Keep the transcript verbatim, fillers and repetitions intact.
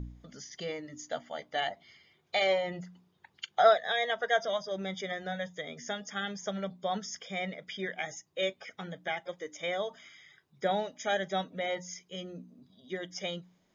of the skin and stuff like that. And uh, and I forgot to also mention another thing. Sometimes some of the bumps can appear as ick on the back of the tail. Don't try to dump meds in your tank